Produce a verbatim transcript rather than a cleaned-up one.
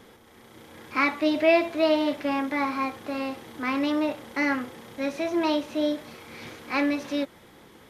Happy birthday, Grandpa Hector. My name is, um, this is Macy. I'm a student.